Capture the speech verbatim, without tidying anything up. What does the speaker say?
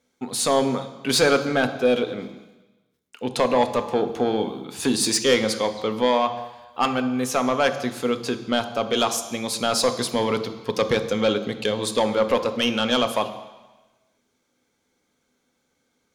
som du säger att du mäter och tar data på, på fysiska egenskaper. Vad använder ni samma verktyg för att typ mäta belastning och såna här saker som har varit på tapeten väldigt mycket hos dem vi har pratat med innan i alla fall?